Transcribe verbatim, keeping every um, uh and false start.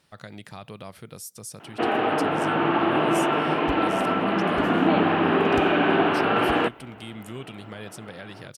starker Indikator dafür, dass das natürlich die Kommerzialisierung da ist, dass es dann entsprechend Beschleunigung gibt und geben wird. Und ich meine, jetzt sind wir ehrlich, als